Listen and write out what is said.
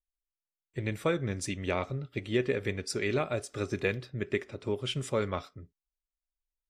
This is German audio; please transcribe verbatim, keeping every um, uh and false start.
In den folgenden sieben Jahren regierte er Venezuela als Präsident mit diktatorischen Vollmachten.